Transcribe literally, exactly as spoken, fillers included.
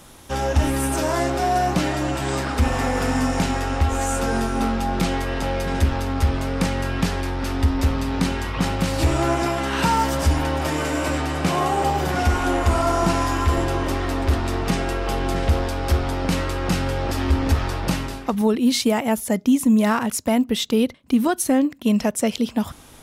Obwohl Ishia erst seit diesem Jahr als Band besteht, die Wurzeln gehen tatsächlich noch